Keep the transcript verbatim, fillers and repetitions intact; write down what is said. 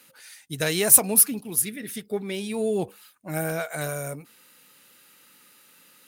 E daí essa música, inclusive, ele ficou meio... Uh, uh,